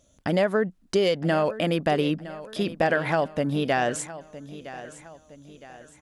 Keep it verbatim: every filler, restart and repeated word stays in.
I never did know anybody keep better health than he does.